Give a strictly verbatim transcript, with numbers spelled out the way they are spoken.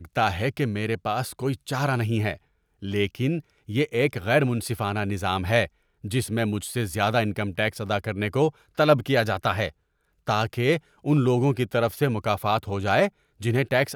لگتا ہے کہ میرے پاس کوئی چارہ نہیں ہے، لیکن یہ ایک غیر منصفانہ نظام ہے جس میں مجھ سے زیادہ انکم ٹیکس ادا کرنے کو طلب کیا جاتا ہے تاکہ ان لوگوں کی طرف سے مکافات ہو جائے جنہیں ٹیکس